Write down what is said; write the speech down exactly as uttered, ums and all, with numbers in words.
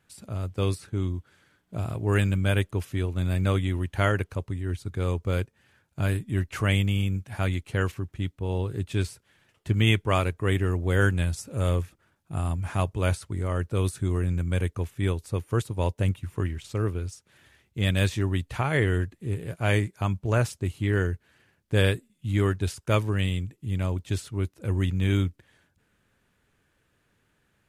uh, those who uh, were in the medical field. And I know you retired a couple years ago, but uh, your training, how you care for people, it just, to me, it brought a greater awareness of um, how blessed we are, those who are in the medical field. So first of all, thank you for your service. And as you're retired, I, I'm blessed to hear that you're discovering, you know, just with a renewed